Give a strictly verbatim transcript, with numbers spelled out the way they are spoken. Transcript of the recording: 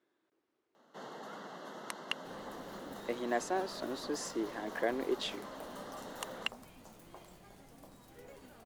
Ahinasanson nso si hankra no ekyir.